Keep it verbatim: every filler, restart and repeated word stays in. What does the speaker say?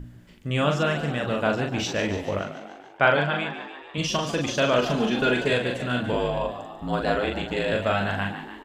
نیاز دارن که مقدار غذای بیشتری بخورن. برای همین این شانس بیشتر براشون وجود داره که بتونن با مادرای دیگه و نهنگ